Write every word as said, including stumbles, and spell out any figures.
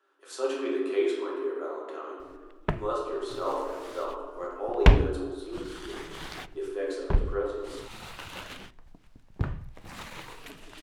If such be the case, my dear Valentine, you must yourself have felt, or at all events will soon feel, the effects of his presence.